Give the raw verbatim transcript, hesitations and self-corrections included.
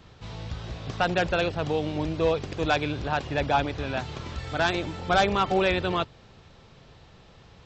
Standard talaga sa buong mundo. Ito lagi lahat ginagamit nila. Maraming, maraming mga kulay nito mga